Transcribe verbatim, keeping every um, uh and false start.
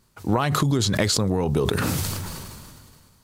Ryan Coogler is an excellent world builder.